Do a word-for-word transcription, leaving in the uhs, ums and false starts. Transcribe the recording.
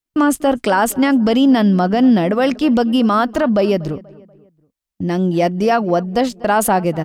Master ಕ್ಲಾಸ್ನ್ಯಾಗ್ ಬರೀ ನನ್ ಮಗನ್ ನಡವಳ್ಕಿ ಬಗ್ಗೆ ಮಾತ್ರ ಬೈಯದ್ರು. ನಂಗ್ ಯದ್ಯಾಗ್ ಒದ್ದಷ್ಟ್ ತ್ರಾಸ್ ಆಗ್ಯದ.